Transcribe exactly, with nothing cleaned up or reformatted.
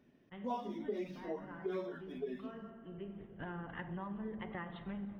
And well, it is because it is uh, abnormal attachment